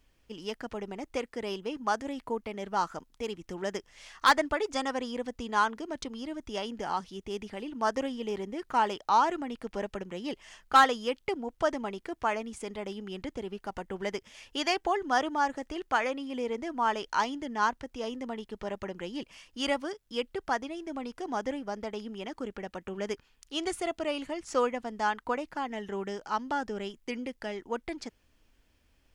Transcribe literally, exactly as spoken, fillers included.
இயக்கப்படும் என தெற்கு ரயில்வே மதுரை கோட்ட நிர்வாகம் தெரிவித்துள்ளது. அதன்படி ஜனவரி இருபத்தி நான்கு மற்றும் இருபத்தி ஐந்து ஆகிய தேதிகளில் மதுரையிலிருந்து காலை ஆறு மணிக்கு புறப்படும் ரயில் காலை எட்டு முப்பது மணிக்கு பழனி சென்றடையும் என்று தெரிவிக்கப்பட்டுள்ளது. இதேபோல் மறுமார்க்கத்தில் பழனியிலிருந்து மாலை ஐந்து நாற்பத்தி ஐந்து மணிக்கு புறப்படும் ரயில் இரவு எட்டு பதினைந்து மணிக்கு மதுரை வந்தடையும் என குறிப்பிடப்பட்டுள்ளது. இந்த சிறப்பு ரயில்கள் சோழவந்தான், கொடைக்கானல் ரோடு, அம்பாதுரை, திண்டுக்கல், ஒட்டன்சத்திரம்